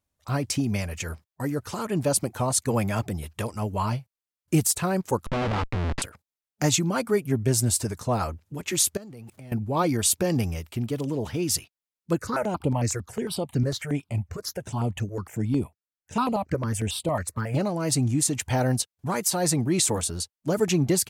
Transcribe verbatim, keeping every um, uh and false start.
I T manager, are your cloud investment costs going up and you don't know why? It's time for Cloud Optimizer. As you migrate your business to the cloud, what you're spending and why you're spending it can get a little hazy. But Cloud Optimizer clears up the mystery and puts the cloud to work for you. Cloud Optimizer starts by analyzing usage patterns, right-sizing resources, leveraging discounts,